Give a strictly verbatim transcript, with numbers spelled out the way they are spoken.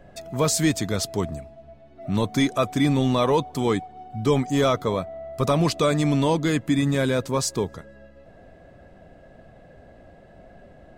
во свете Господнем. Но ты отринул народ твой, дом Иакова, потому что они многое переняли от Востока.